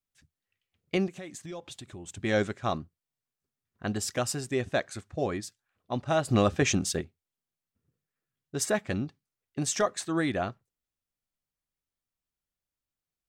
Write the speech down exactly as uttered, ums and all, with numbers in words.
indicates the obstacles to be overcome, and discusses the effects of poise on personal efficiency. The second instructs the reader